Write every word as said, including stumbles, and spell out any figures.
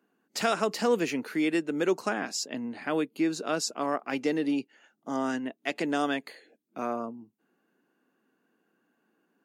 te- how television created the middle class and how it gives us our identity on economic um,